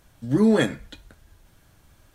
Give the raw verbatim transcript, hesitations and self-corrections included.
ruined.